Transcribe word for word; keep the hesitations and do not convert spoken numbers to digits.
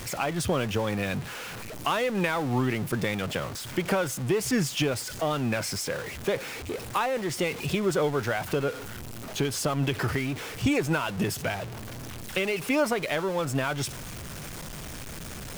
I just want to join in. I am now rooting for Daniel Jones because this is just unnecessary. I understand he was overdrafted to some degree. He is not this bad. And it feels like everyone's now just